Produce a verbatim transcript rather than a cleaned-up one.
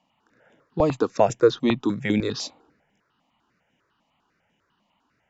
What IS The fastest Way to Vilnius